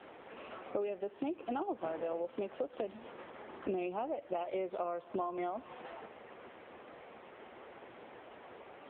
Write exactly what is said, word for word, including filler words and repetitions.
But we have this snake and all of our available snakes listed. And there you have it. That is our small male